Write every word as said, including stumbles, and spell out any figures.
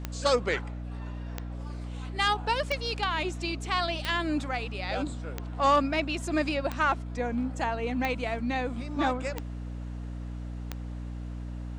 So big. Now, both of you guys do telly and radio. That's true. Or maybe some of you have done telly and radio. No, no.